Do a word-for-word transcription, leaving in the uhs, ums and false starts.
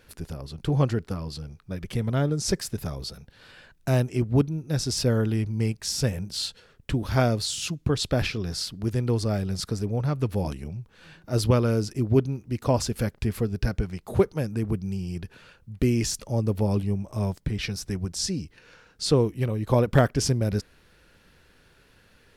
fifty thousand, two hundred thousand, like the Cayman Islands, sixty thousand. And it wouldn't necessarily make sense to have super specialists within those islands because they won't have the volume, as well as it wouldn't be cost effective for the type of equipment they would need based on the volume of patients they would see. So, you know, you call it practicing medicine.